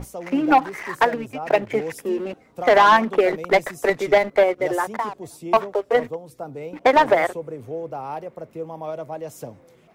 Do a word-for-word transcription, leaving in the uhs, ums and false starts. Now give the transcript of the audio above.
fino a Luigi Franceschini. C'era anche l'ex presidente della Camera e la Ver.